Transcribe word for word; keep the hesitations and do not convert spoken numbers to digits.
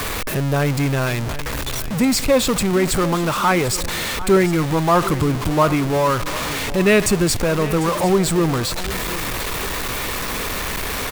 ninety-nine. These casualty rates were among the highest during a remarkably bloody war. And add to this battle, there were always rumors